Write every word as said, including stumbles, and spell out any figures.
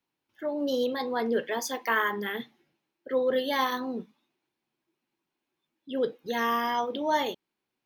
พรุ่งนี้มันวันหยุดราชการนะ รู้รึยัง หยุดยาวด้วย